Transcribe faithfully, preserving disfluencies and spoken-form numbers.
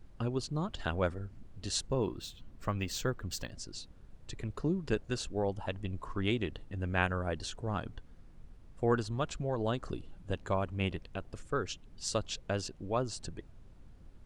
I was not, however, disposed, from these circumstances, to conclude that this world had been created in the manner I described, for it is much more likely that God made it at the first such as it was to be.